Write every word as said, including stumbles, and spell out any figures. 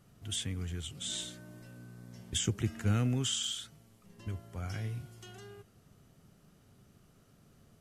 do Senhor Jesus. E suplicamos, meu Pai,